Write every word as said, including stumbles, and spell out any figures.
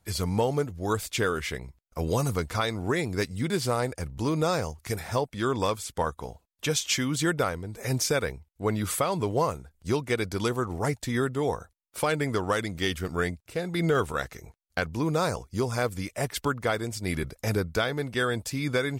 is a moment worth cherishing. A one-of-a-kind ring that you design at Blue Nile can help your love sparkle. Just choose your diamond and setting. When you found the one, you'll get it delivered right to your door. Finding the right engagement ring can be nerve-wracking. At Blue Nile, you'll have the expert guidance needed and a diamond guarantee that ensures